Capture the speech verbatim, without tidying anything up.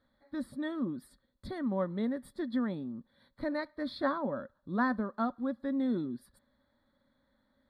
The snooze, ten more minutes to dream. Connect the shower, lather up with the news.